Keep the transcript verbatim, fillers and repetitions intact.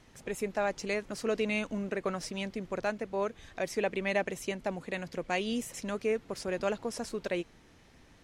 Presidenta Bachelet no solo tiene un reconocimiento importante por haber sido la primera presidenta mujer en nuestro país, sino que por sobre todas las cosas su trayectoria